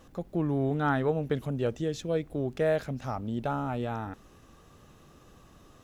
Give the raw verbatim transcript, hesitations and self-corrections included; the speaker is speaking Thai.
ก็กูรู้ไงว่ามึงเป็นคนเดียวที่จะช่วยกูแก้คำถามนี้ได้อ่ะ